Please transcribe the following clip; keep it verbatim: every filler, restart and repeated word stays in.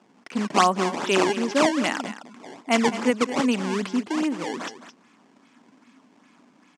can call his shade his own now, and exhibit any mood he pleases.